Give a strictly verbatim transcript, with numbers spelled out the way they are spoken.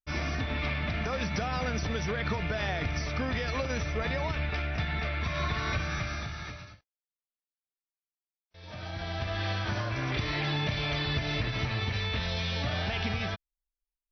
Those darlings from his record bag. Screw Get Loose, Radio one.